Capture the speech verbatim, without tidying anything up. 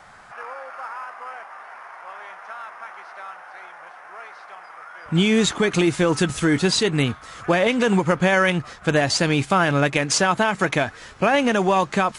News quickly filtered through to Sydney, where England were preparing for their semi-final against South Africa, playing in a World Cup